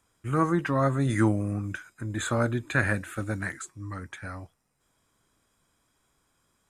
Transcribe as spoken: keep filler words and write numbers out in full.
The lorry driver yawned and decided to head for the next motel.